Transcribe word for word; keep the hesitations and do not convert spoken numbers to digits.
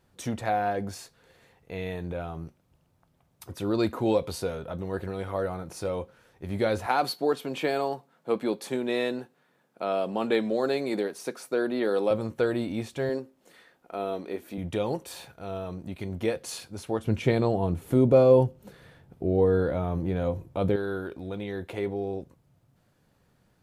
two tags, and um, it's a really cool episode. I've been working really hard on it, so if you guys have Sportsman Channel, hope you'll tune in uh, Monday morning, either at six thirty or eleven thirty Eastern. Um, if you don't, um, you can get the Sportsman Channel on Fubo or um, you know, other linear cable